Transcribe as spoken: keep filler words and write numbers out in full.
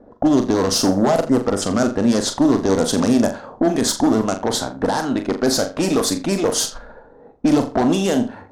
escudos de oro. Su guardia personal tenía escudos de oro. Se imagina, un escudo es una cosa grande que pesa kilos y kilos. Y los ponían